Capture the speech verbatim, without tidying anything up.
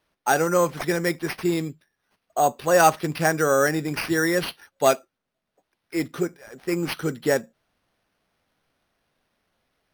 I don't know if it's going to make this team a playoff contender or anything serious, but it could things could get